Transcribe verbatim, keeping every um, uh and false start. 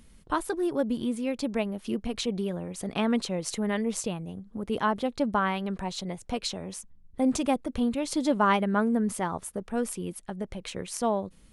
Possibly it would be easier to bring a few picture dealers and amateurs to an understanding with the object of buying Impressionist pictures than to get the painters to divide among themselves the proceeds of the pictures sold.